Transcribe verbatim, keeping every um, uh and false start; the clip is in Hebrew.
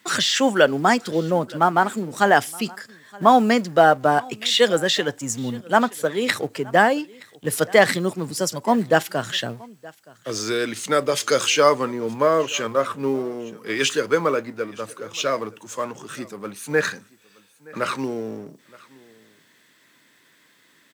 מה חשוב לנו, מה היתרונות, מה, מה אנחנו נוכל להפיק, מה עומד בהקשר הזה של התזמון, למה צריך או כדאי לפתח חינוך מבוסס מקום דווקא עכשיו. אז לפני דווקא עכשיו אני אומר שאנחנו, יש לי הרבה מה להגיד על דווקא עכשיו, על התקופה הנוכחית, אבל לפני כן, אנחנו